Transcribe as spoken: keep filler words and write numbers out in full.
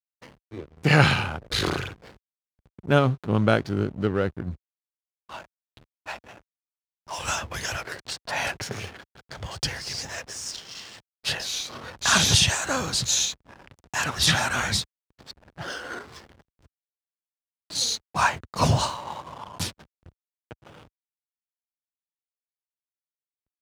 No, going back to the, the record. Hold on, we gotta understand. Come on, Derek, give me that. Shit. Out of the shadows. Out of the shadows. White claw.